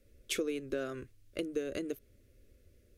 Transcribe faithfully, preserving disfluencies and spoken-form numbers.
actually in the um, in the in the